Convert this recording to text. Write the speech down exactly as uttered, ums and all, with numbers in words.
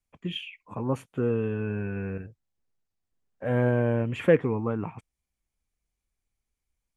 فتش خلصت آه، آه، مش فاكر والله اللي حصل.